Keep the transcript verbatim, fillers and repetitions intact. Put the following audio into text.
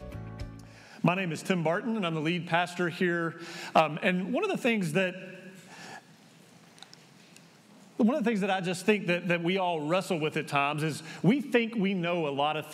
My name is Tim Barton, and I'm the lead pastor here. Um, and one of the things that one of the things that I just think that, that we all wrestle with at times is we think we know a lot of things.